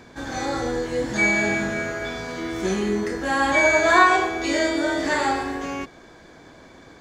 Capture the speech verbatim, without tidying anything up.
Think about